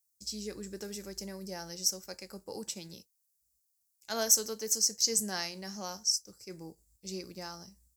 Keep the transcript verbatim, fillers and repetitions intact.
cítí, že už by to v životě neudělali, že jsou fakt jako poučení. Ale jsou to ty, co si přiznají nahlas tu chybu, že ji udělali.